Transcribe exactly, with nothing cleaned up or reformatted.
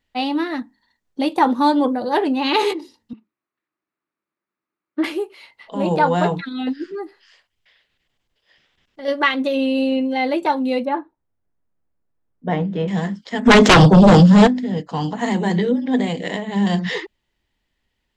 Em á, lấy chồng hơn một nửa rồi nha. Lấy lấy Ồ, chồng quá wow! trời luôn á. Ừ, bạn chị là lấy chồng nhiều chưa? Bạn chị hả? Chắc hai chồng cũng gần hết rồi, còn có hai ba đứa nó đang ở